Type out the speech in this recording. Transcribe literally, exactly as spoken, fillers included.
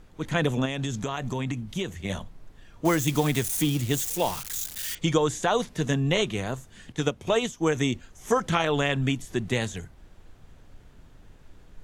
What kind of land is God going to give him? Where is he going to feed his flocks? He goes south to the Negev, to the place where the fertile land meets the desert.